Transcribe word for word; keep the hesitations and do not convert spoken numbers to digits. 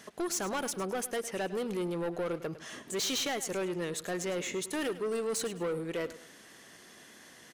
Баку Самара смогла стать родным для него городом. Защищать родину и ускользающую историю было его судьбой, уверяет